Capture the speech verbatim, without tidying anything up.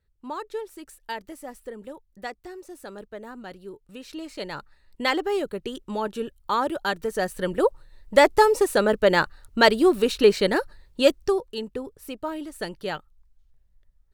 Module six అర్థశాస్త్రంలో దత్తాంశ సమర్పణ మరియు విశ్లేషణ నలభై ఒకటి మాడ్యూల్ ఆరు అర్థశాస్త్రంలో దత్తాంశ సమర్పణ మరియు విశ్లేషణ ఎత్తు ఇంటూ సిపాయిల సంఖ్య.